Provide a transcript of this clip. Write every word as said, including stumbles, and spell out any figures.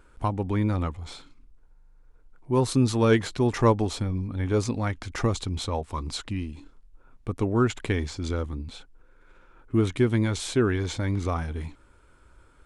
Probably none of us. Wilson's leg still troubles him, and he doesn't like to trust himself on ski. But the worst case is Evans, who is giving us serious anxiety.